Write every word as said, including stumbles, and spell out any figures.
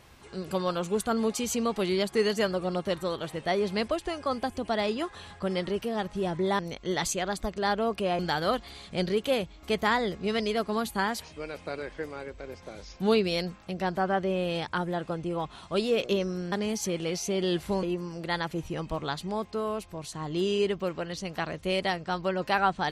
como nos gustan muchísimo, pues yo ya estoy deseando conocer todos los detalles. Me he puesto en contacto para ello con Enrique García Blanc. La Sierra está claro que hay fundador. Enrique, ¿qué tal? Bienvenido, ¿cómo estás? Buenas tardes, Gemma, ¿qué tal estás? Muy bien, encantada de hablar contigo. Oye, eh, él es el fundador, hay gran afición por las motos, por salir, por ponerse en carretera, en campo, en lo que haga falta.